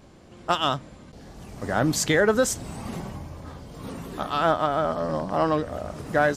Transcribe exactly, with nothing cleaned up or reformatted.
Uh-uh. Okay, I'm scared of this. I, I, I don't know. I don't know, uh, guys.